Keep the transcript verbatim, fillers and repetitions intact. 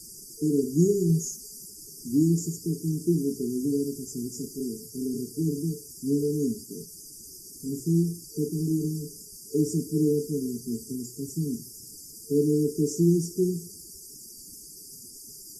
Pero Dios, Dios está contigo cuando llegas a pasar esa prueba. Te lo recuerdo nuevamente. Así que también esa prueba por la que estás pasando. Pero lo que sí es que